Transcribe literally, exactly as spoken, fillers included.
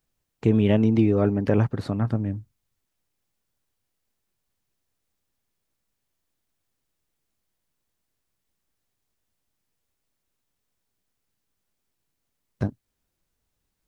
que miran individualmente a las personas también. Ta-